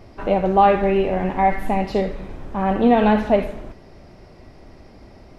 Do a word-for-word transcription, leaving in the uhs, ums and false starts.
They have a library or an art centre, and you know, a nice place